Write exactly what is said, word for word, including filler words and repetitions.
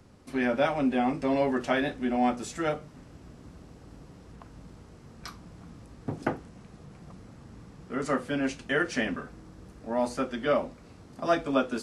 If we have that one down, don't over tighten it, we don't want it to strip. There's our finished air chamber. We're all set to go. I like to let this